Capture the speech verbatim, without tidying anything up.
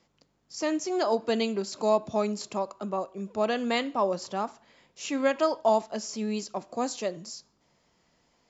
Sensing the opening to score points talk about important manpower stuff, she rattled off a series of questions.